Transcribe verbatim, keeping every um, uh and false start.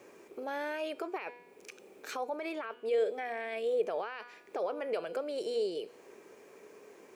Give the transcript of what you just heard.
ไม่ก็แบบเขาก็ไม่ได้รับเยอะไงแต่ว่าแต่ว่ามันเดี๋ยวมันก็มีอีก